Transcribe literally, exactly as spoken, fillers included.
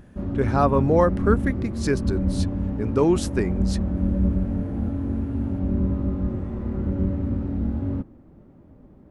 to have a more perfect existence in those things